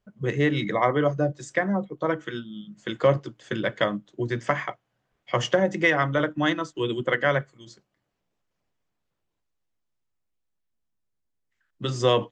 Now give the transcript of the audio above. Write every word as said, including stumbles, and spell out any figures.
هي العربيه لوحدها بتسكنها وتحطها لك في ال... في الكارت في الاكونت وتدفعها. حوشتها تيجي عامله لك ماينس وترجع لك فلوسك. بالظبط.